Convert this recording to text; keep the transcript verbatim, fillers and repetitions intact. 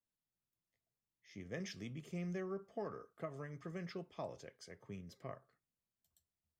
She eventually became their reporter covering provincial politics at Queen's Park.